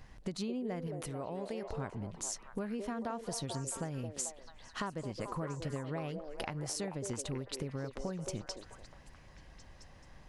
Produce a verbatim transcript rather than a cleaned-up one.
The genie led him through all the apartments, where he found officers and slaves, habited according to their rank and the services to which they were appointed.